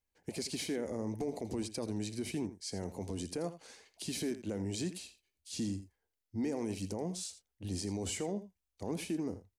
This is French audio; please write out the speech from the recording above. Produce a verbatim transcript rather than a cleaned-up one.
Et qu'est-ce qui fait un bon compositeur de musique de film? C'est un compositeur qui fait de la musique qui met en évidence les émotions dans le film.